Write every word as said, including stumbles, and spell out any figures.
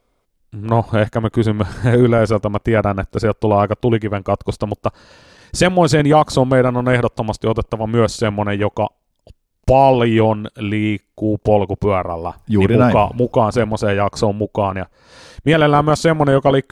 No, ehkä me kysymme yleisöltä, mä tiedän, että sieltä tulee aika tulikiven katkosta, mutta semmoiseen jaksoon meidän on ehdottomasti otettava myös semmoinen, joka paljon liikkuu polkupyörällä. Juuri niin mukaan, mukaan semmoiseen jaksoon mukaan. Ja mielellään myös semmoinen, joka